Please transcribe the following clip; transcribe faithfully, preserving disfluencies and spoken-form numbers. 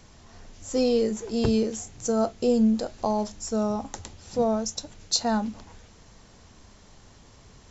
This is the end of the first chapter.